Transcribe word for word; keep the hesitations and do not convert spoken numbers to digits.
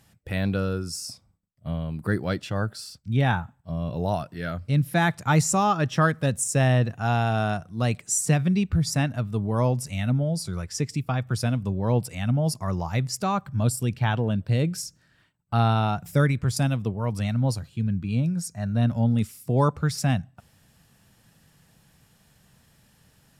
pandas, um, great white sharks. Yeah. Uh, a lot, yeah. In fact, I saw a chart that said uh, like seventy percent of the world's animals, or like sixty-five percent of the world's animals are livestock, mostly cattle and pigs. Uh, thirty percent of the world's animals are human beings, and then only four percent